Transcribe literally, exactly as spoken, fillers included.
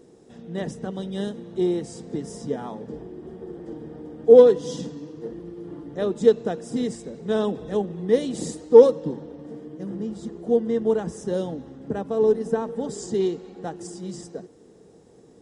nesta manhã especial. Hoje é o dia do taxista? Não, é o mês todo, é um mês de comemoração, para valorizar você, taxista.